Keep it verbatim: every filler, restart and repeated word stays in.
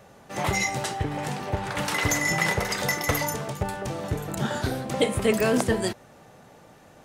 It's the ghost of the